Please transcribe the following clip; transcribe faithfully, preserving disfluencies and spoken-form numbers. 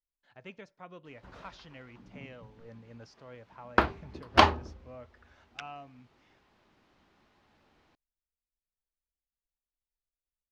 I think there's probably a cautionary tale in, in the story of how I came to write this book. Um,